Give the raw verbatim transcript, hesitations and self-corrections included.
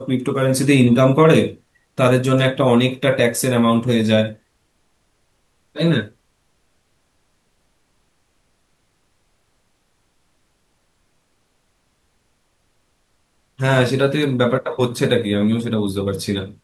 ক্রিপ্টোকারেন্সিতে ইনকাম করে তাদের জন্য একটা অনেকটা ট্যাক্সের অ্যামাউন্ট হয়ে যায়, তাই না? হ্যাঁ, সেটাতে ব্যাপারটা হচ্ছেটা কি আমিও সেটা বুঝতে পারছি না।